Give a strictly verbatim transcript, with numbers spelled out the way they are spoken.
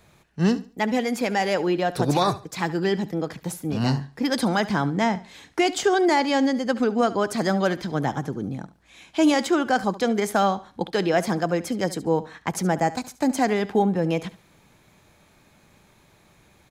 응? 남편은 제 말에 오히려 더 자, 자극을 받은 것 같았습니다. 응? 그리고 정말 다음 날 꽤 추운 날이었는데도 불구하고 자전거를 타고 나가더군요. 행여 추울까 걱정돼서 목도리와 장갑을 챙겨주고 아침마다 따뜻한 차를 보온병에 다